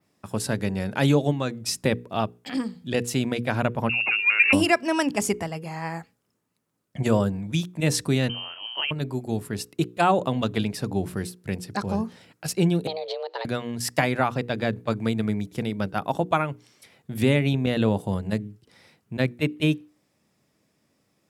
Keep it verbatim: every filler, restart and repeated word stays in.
ako sa ganyan. Ayoko mag-step up. Let's say may kaharap ako. Mahirap naman kasi talaga. Yon, weakness ko yan. Ako nag-go first. Ikaw ang magaling sa go first principle. Ako? As in yung energy mo talagang skyrocket agad pag may namimit ka na ibang tao. Ako parang very mellow ako. Nag, nagtitake